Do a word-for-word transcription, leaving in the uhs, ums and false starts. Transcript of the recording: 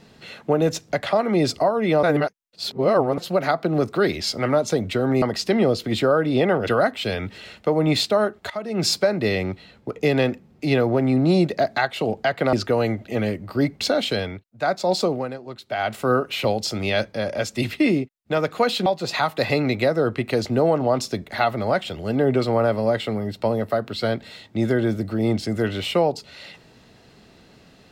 when its economy is already on the well, that's what happened with Greece. And I'm not saying Germany economic stimulus because you're already in a direction. But when you start cutting spending in an, you know, when you need actual economics going in a Greek recession, that's also when it looks bad for Scholz and the uh, S D P. Now, the question all just have to hang together because no one wants to have an election. Lindner doesn't want to have an election when he's polling at five percent. Neither do the Greens, neither does Scholz.